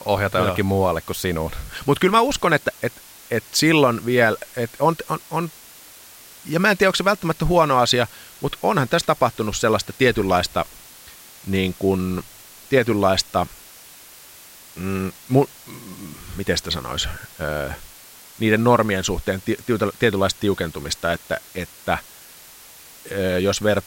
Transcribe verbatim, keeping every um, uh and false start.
ohjata jonnekin muualle kuin sinuun. Mutta kyllä mä uskon, että et, et silloin vielä, että on, on, on, ja mä en tiedä, onko se välttämättä huono asia, mutta onhan tässä tapahtunut sellaista tietynlaista, niin kuin, tietynlaista, mm, mu, miten sitä sanoisi, öö, niiden normien suhteen tietynlaista tiukentumista, että, että öö, jos ver,